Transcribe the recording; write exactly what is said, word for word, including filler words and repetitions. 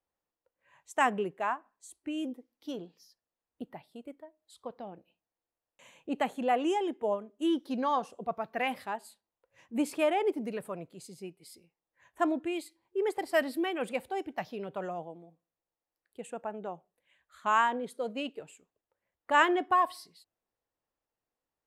Στα αγγλικά, speed kills. Η ταχύτητα σκοτώνει. Η ταχυλαλία λοιπόν ή κοινώς ο παπατρέχας δυσχεραίνει την τηλεφωνική συζήτηση. Θα μου πεις, είμαι στρεσαρισμένος, γι' αυτό επιταχύνω το λόγο μου. Και σου απαντώ, χάνεις το δίκιο σου. Κάνε παύσεις.